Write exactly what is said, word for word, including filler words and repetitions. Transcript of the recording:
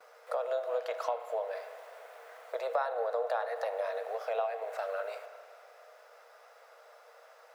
ก็เรื่องธุรกิจครอบครัวไงคือที่บ้านกูต้องการให้แต่งงานเนี่ยกูก็เคยเล่าให้มึงฟังแล้วนี่